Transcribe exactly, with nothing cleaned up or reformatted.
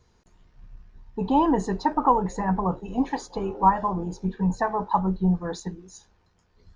The game is a typical example of the intrastate rivalries between several public universities.